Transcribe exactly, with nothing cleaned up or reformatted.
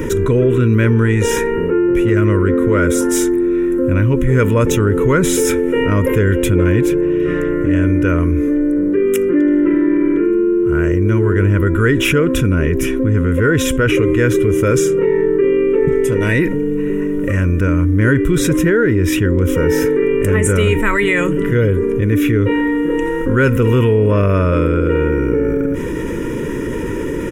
Golden Memories piano requests. And I hope you have lots of requests out there tonight. And um, I know we're going to have a great show tonight. We have a very special guest with us tonight. And uh, Mary Pusateri is here with us. And, Hi, Steve. Uh, How are you? Good. And if you read the little... Uh,